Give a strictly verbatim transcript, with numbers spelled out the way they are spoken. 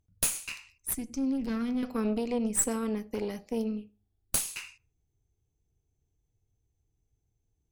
Sitini gawanya kwa mbili ni sawa na thelathini.